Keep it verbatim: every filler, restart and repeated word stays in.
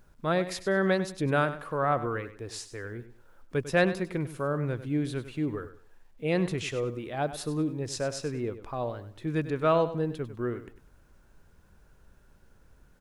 My experiments do not corroborate this theory, but tend to confirm the views of Huber, and to show the absolute necessity of pollen to the development of brood.